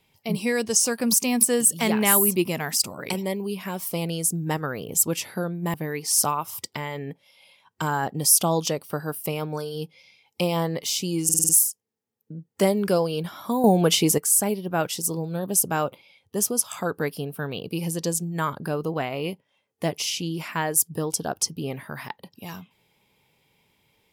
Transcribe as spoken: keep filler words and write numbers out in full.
And here are the circumstances, and yes. now we begin our story. And then we have Fanny's memories, which her me- very soft and uh, nostalgic for her family. And she's then going home, which she's excited about, she's a little nervous about. This was heartbreaking for me because it does not go the way that she has built it up to be in her head. Yeah.